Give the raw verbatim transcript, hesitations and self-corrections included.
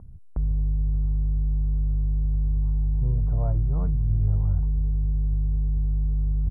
Не твое дело.